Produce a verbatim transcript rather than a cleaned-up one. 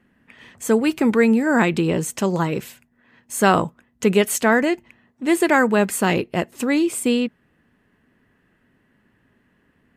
so we can bring your ideas to life. So, to get started, visit our website at three C